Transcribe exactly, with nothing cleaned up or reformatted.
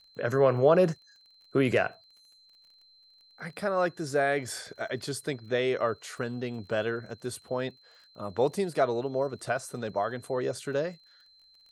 everyone wanted. Who you got? I kind of like the Zags. I just think they are trending better at this point. Uh, both teams got a little more of a test than they bargained for yesterday.